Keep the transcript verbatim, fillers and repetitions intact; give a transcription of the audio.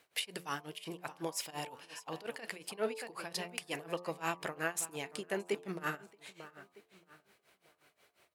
Všit vánoční atmosféru. Autorka Květinových kuchařek Jana Vlková pro nás nějaký ten tip má.